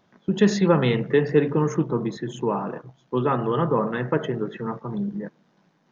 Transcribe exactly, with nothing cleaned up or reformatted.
Successivamente si è riconosciuto bisessuale, sposando una donna e facendosi una famiglia.